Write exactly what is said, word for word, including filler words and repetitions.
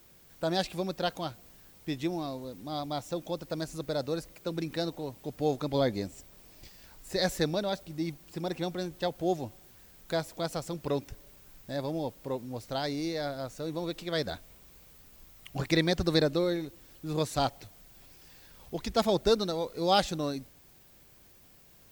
Também acho que vamos entrar com a, pedir uma, uma, uma ação contra também essas operadoras que estão brincando com, com o povo campolarguense. Essa semana, eu acho que de, semana que vem vamos apresentar o povo com essa, com essa ação pronta. É, vamos pro, mostrar aí a ação e vamos ver o que, que vai dar. O requerimento do vereador Luiz Rossato. O que está faltando, eu acho, no,